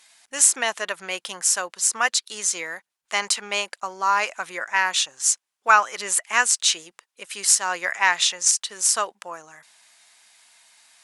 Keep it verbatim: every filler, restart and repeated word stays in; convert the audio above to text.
This method of making soap is much easier than to make a lye of your ashes, while it is as cheap if you sell your ashes to the soap boiler.